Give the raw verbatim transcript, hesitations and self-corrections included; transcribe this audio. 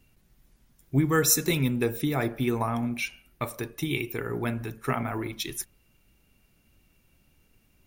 We were sitting in the V I P lounge of the theatre when the drama reached its